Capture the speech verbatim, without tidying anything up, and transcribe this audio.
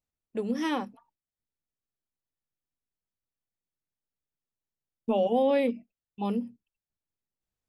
Đúng ha. Trời ơi, món